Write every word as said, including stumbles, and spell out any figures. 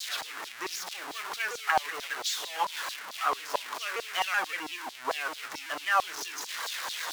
This is out of control. I was upset and I already ran the analysis.